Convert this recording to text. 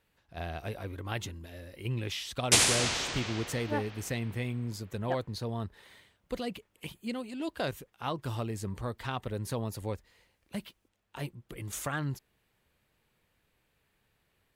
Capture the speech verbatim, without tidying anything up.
Uh, I, I would imagine uh, English, Scottish, Welsh, people would say yeah. the, the same things of the north yeah. and so on. But like, you know, you look at alcoholism per capita and so on and so forth. Like, I in France,